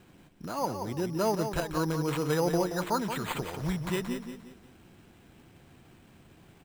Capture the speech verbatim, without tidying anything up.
No, we didn't know that pet grooming was available at your furniture store. We didn't?